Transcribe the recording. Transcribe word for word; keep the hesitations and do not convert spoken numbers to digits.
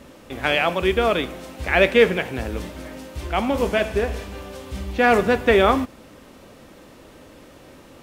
هاي أمر إداري على كيف نحن هلو كم مرة فتح شهر وثلاثة أيام